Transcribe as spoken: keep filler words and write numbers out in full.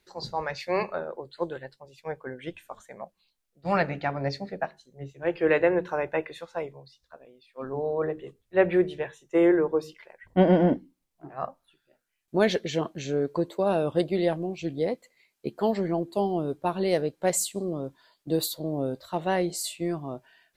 transformations euh, autour de la transition écologique, forcément, dont la décarbonation fait partie. Mais c'est vrai que l'ADEME ne travaille pas que sur ça, ils vont aussi travailler sur l'eau, la, bi la biodiversité, le recyclage. Mmh, mmh. Voilà. Super. Moi, je, je, je côtoie régulièrement Juliette, et quand je l'entends parler avec passion de son travail sur